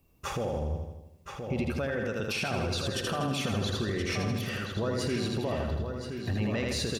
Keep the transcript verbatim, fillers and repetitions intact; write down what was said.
Paul. He declared that the chalice which comes from his creation was his blood, and he makes it